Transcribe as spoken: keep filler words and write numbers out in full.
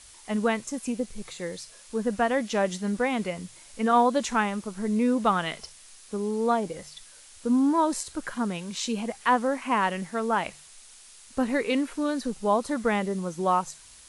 and went to see the pictures with a better judge than Brandon, in all the triumph of her new bonnet, the lightest, the most becoming she had ever had in her life. But her influence with Walter Brandon was lost